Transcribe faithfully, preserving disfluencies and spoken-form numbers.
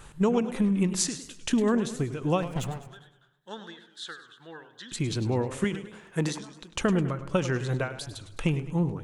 No one can insist too earnestly that life is only serves moral duties and moral freedom, and is not determined by pleasures and absence of pain only.